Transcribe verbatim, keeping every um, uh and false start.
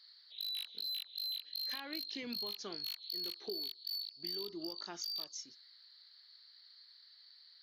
Carey came bottom in the poll, below the Workers' Party.